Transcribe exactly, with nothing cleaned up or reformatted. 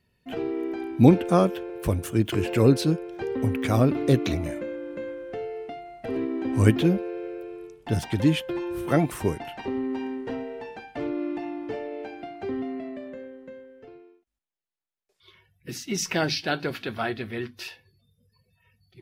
Mundart von Friedrich Stolze und Karl Ettlinger. Heute das Gedicht Frankfurt. Es ist keine Stadt auf der weiten Welt. Die